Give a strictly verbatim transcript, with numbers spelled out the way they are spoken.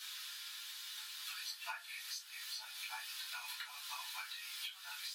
So ist Planet X neben seinen leitenden Aufgaben auch weiterhin Journalist.